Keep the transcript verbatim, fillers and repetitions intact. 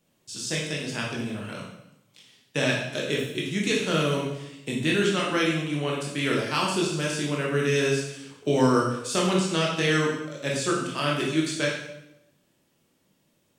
It's the same thing that's happening in our home. That if, if you get home and dinner's not ready when you want it to be, or the house is messy whenever it is, or someone's not there at a certain time that you expect,